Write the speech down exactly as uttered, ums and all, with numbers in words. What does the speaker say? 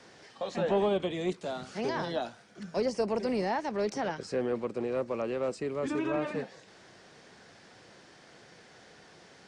José. Un poco de periodista. Venga. Venga. Oye, es tu oportunidad, aprovechala. Esa es mi oportunidad, pues la lleva, sirva, sirva.